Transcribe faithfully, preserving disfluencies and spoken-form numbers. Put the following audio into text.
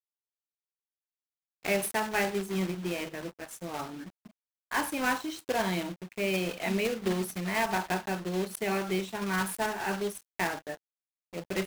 essa vibezinha de dieta do pessoal, né? Assim, eu acho estranho, porque é meio doce, né? A batata doce, ela deixa a massa adocicada. Eu prefiro